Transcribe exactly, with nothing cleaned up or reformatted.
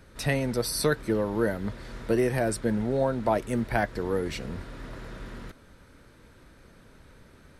Contains a circular rim, but it has been worn by impact erosion.